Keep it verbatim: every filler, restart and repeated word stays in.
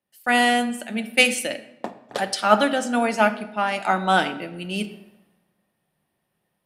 friends. I mean, face it, a toddler doesn't always occupy our mind, and we need